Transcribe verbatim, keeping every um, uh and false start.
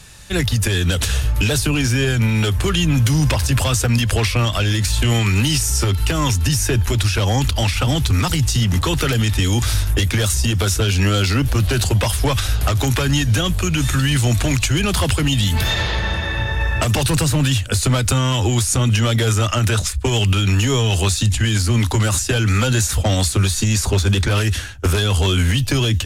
L'Aquitaine. La Ceriséenne Pauline Doux participera samedi prochain à l'élection Nice quinze dix-sept Poitou-Charentes en Charente-Maritime. Quant à la météo, éclaircies et passages nuageux, peut-être parfois accompagnés d'un peu de pluie, vont ponctuer notre après-midi. Important incendie ce matin au sein du magasin Intersport de Niort, situé zone commerciale Mades France. Le sinistre s'est déclaré vers huit heures quinze.